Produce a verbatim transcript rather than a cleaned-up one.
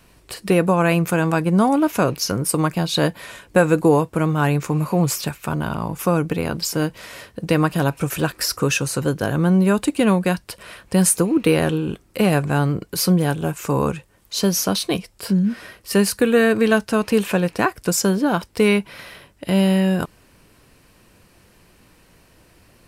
Det är bara inför den vaginala födseln som man kanske behöver gå på de här informationsträffarna och förberedelse, det man kallar profylaxkurs och så vidare. Men jag tycker nog att det är en stor del även som gäller för kejsarsnitt. Mm. Så jag skulle vilja ta tillfället i akt och säga att det eh,